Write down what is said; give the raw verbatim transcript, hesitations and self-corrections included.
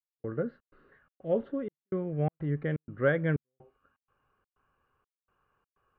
folders. Also, if you want, you can drag and drop